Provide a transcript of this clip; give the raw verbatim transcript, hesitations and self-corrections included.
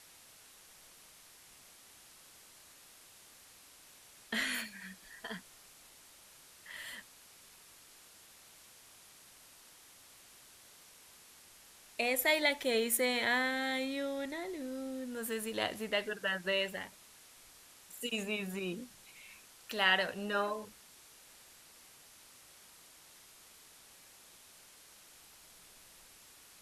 Esa y la que dice, hay una luz. No sé si, la, si te acordás de esa. Sí, sí, sí. Claro, no.